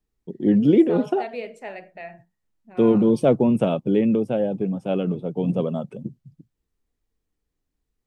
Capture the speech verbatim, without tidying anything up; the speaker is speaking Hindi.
इडली डोसा डोसा। उसका भी अच्छा लगता है। तो हाँ। डोसा कौन सा, प्लेन डोसा या फिर मसाला डोसा, कौन सा बनाते हैं?